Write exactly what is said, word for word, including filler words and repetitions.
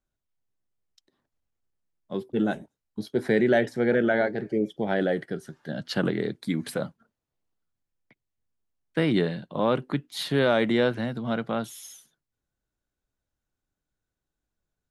और उस पे लाइट उस पे फेरी लाइट्स वगैरह लगा करके उसको हाईलाइट कर सकते हैं, अच्छा लगेगा, क्यूट सा। सही है। और कुछ आइडियाज हैं तुम्हारे पास?